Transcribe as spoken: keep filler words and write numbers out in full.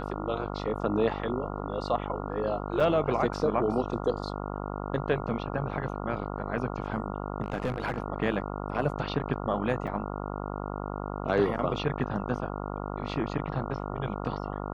في دماغك شايفها ان هي حلوه، ان هي صح، وان هي لا لا بالعكس هتكسب بالعكس وممكن تخسر. انت انت مش هتعمل حاجه في دماغك، انا عايزك تفهمني. انت هتعمل حاجه في مجالك. تعال افتح شركه مقاولات يا عم، افتح ايوه يا عم فاهم. شركه هندسه. ش- شركه هندسه مين اللي بتخسر؟